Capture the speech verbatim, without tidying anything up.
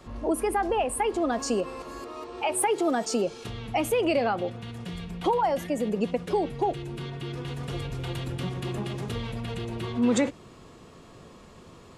उसके साथ भी ऐसा ही होना चाहिए, ऐसा ही होना चाहिए, ऐसे ही गिरेगा वो। थू है उसकी जिंदगी पे, थू थू। मुझे